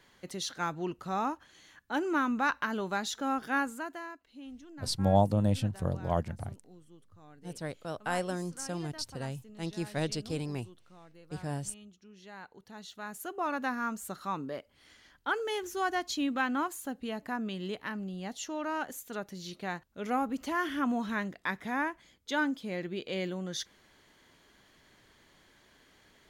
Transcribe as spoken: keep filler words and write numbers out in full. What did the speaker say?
A small donation for a large impact. That's right. Well, I learned so much today. Thank you for educating me. Because آن موضوعات چی بناف سپیاکا ملی امنیت شورا استراتژیکا رابطه هماهنگ اکا جان کربی اعلونش